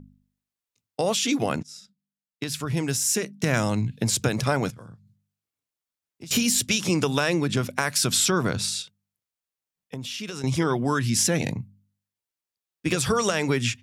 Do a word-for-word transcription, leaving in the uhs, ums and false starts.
All she wants is for him to sit down and spend time with her. He's speaking the language of acts of service, and she doesn't hear a word he's saying, because her language